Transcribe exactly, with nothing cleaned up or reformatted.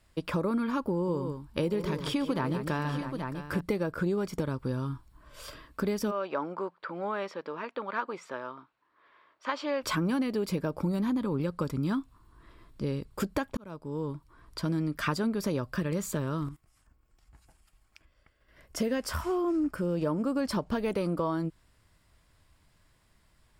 결혼을 하고 애들 다 키우고 나니까 그때가 그리워지더라고요. 그래서 영국 동호회에서도 활동을 하고 있어요. 사실 작년에도 제가 공연 하나를 올렸거든요. 네, 굿닥터라고 저는 가정교사 역할을 했어요. 제가 처음 그 연극을 접하게 된 건